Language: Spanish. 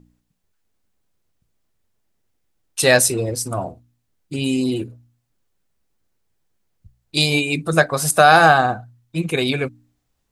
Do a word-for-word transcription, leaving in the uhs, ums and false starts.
Sí, así es, no. Y, y pues la cosa está increíble.